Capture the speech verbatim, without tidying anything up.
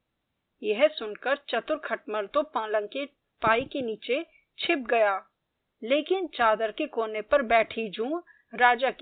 यह सुनकर चतुर खटमल तो पलंग के पाई के नीचे छिप गया, लेकिन चादर के कोने पर बैठी जूं राजा